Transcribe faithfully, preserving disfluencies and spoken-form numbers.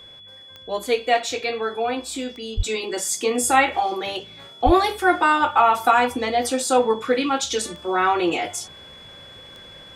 We'll take that chicken. We're going to be doing the skin side only, only for about uh, five minutes or so. We're pretty much just browning it.